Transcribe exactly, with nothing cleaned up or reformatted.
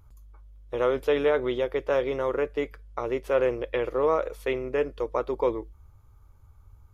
Erabiltzaileak bilaketa egin aurretik, aditzaren erroa zein den topatuko du.